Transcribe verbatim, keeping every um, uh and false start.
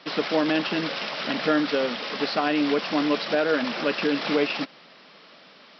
aforementioned in terms of deciding which one looks better and let your intuition